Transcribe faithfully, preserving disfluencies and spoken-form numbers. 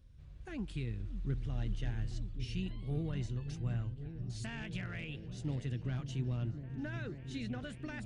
"Thank you," replied Jazz. "She always looks well." "Surgery," snorted a grouchy one. "No, she's not as plastic